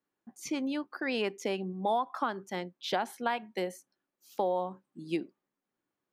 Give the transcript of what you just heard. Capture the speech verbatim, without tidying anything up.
continue creating more content just like this for you.